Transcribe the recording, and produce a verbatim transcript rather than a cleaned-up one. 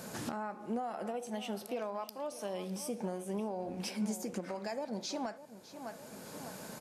А, но давайте начнем с первого вопроса. Действительно, за него действительно благодарна. Чем от...